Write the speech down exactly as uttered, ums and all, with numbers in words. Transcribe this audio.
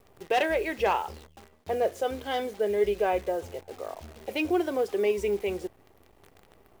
better at your job, and that sometimes the nerdy guy does get the girl. I think one of the most amazing things